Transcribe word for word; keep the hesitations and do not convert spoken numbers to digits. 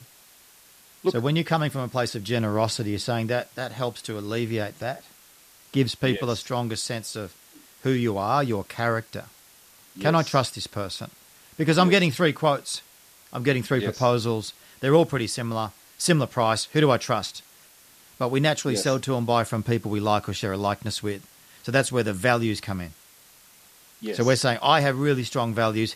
Look, so when you're coming from a place of generosity, you're saying that that helps to alleviate that, gives people yes. a stronger sense of who you are, your character. Can yes. I trust this person? Because I'm yes. getting three quotes. I'm getting three yes. proposals. They're all pretty similar, similar price. Who do I trust? But we naturally yes. sell to and buy from people we like or share a likeness with. So that's where the values come in. Yes. So we're saying, I have really strong values.